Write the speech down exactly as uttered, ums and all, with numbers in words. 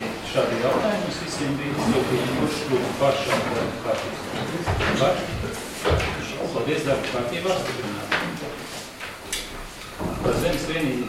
šādi jautājumi mums visiem bija izvilkīgi, kurš lūdzu par šādu darbu kārtības. Par? Paldies darbu kārtībā, stiprināt. Par zemes vienību